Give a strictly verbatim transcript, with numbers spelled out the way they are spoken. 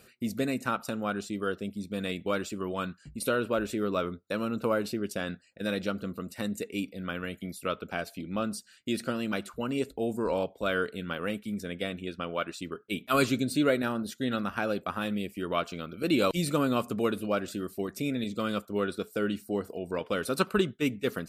He's been a top ten wide receiver. I think he's been a wide receiver one. He started as wide receiver eleven, then went into wide receiver ten, and then I jumped him from ten to eight in my rankings throughout the past few months. He is currently my twentieth overall player in my rankings, and again, he is my wide receiver eight. Now, as you can see right now on the screen on the highlight behind me, if you're watching on the video, he's going off the board as a wide receiver fourteen, and he's going off the board as the thirty-fourth overall player. So that's a pretty big difference.